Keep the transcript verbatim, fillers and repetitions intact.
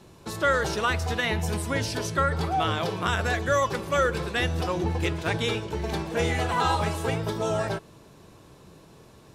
Stir, she likes to dance and swish her skirt. My, oh my, that girl can flirt at the dance in old Kentucky. Clear the hallway, sweep the floor.